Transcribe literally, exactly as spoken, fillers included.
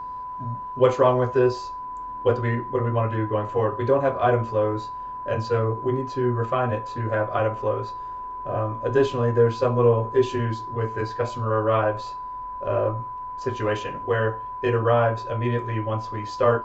what's wrong with this? What do we what do we want to do going forward? We don't have item flows, and so we need to refine it to have item flows. Um, additionally, there's some little issues with this customer arrives uh, situation where it arrives immediately once we start